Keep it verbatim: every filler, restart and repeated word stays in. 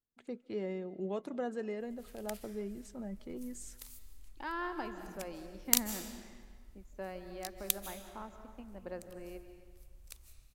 Por que que é? O outro brasileiro ainda foi lá fazer isso, né? Que isso? Ah, mas isso aí. Isso aí é a coisa mais fácil que tem, né, brasileiro?